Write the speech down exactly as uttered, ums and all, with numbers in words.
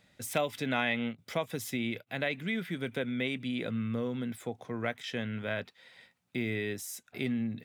self-denying prophecy. And I agree with you that there may be a moment for correction that is in